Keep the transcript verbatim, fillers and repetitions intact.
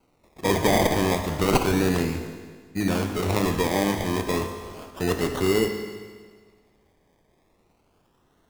I was going from like the dusting and, you know, the handle the arms and what I, and what I could.